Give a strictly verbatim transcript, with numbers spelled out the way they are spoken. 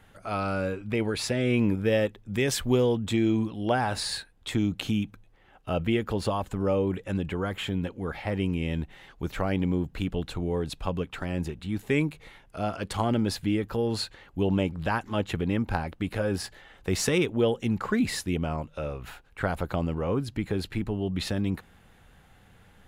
uh, they were saying that this will do less to keep uh, vehicles off the road and the direction that we're heading in with trying to move people towards public transit. Do you think uh, autonomous vehicles will make that much of an impact? Because they say it will increase the amount of traffic on the roads because people will be sending